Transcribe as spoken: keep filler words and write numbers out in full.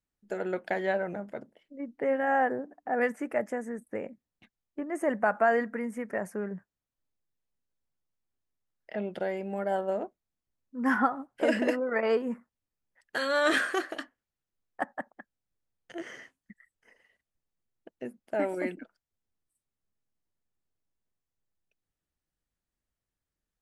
Todo lo callaron aparte. Literal. A ver si cachas este. ¿Quién es el papá del príncipe azul? El rey morado. No, el Blu-ray. Ah, está bueno.